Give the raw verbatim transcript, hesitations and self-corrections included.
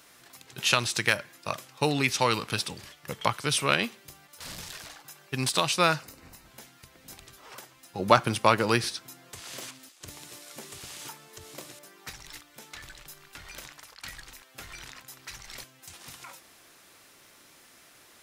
a chance to get that holy toilet pistol. Go back this way. Hidden stash there. Or weapons bag at least.